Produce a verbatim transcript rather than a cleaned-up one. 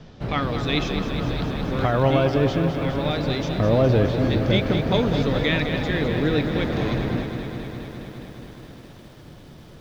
Pyralization. Pyralization? Pyralization. Pyralization. It okay. decomposes organic material really quickly.